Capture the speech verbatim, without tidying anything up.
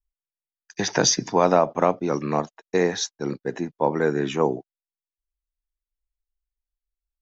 Està situada a prop i al nord-est del petit poble de Jou.